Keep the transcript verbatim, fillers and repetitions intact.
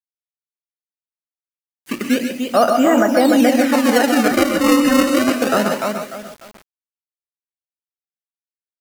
في في في اه فيها مكان هناك لحد دلوقتي المكان في الارض.